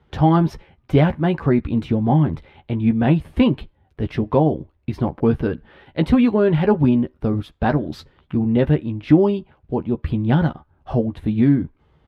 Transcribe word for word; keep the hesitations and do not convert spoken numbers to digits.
times doubt may creep into your mind, and you may think that your goal is not worth it. Until you learn how to win those battles, you'll never enjoy what your pinata holds for you.